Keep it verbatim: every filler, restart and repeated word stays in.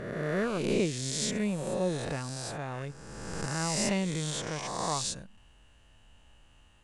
A stream flows down this valley, and in stretch across it.